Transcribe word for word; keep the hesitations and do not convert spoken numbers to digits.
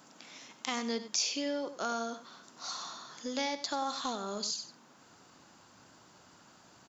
and to a little house.